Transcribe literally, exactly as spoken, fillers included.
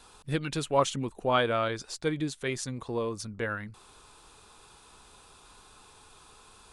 The hypnotist watched him with quiet eyes, studied his face and clothes and bearing.